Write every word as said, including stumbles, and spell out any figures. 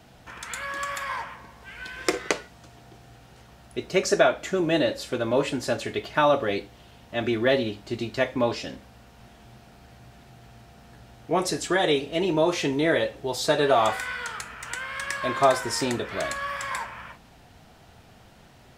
It takes about two minutes for the motion sensor to calibrate and be ready to detect motion. Once it's ready, any motion near it will set it off and cause the scene to play.